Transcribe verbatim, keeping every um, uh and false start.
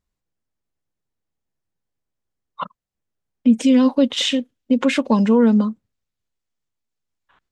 你竟然会吃？你不是广州人吗？